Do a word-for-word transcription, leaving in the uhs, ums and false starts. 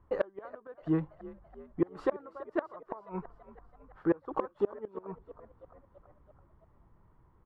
awia no bepie wiemhyɛ no bɛte aba fam frɛ so kɔtua nwunu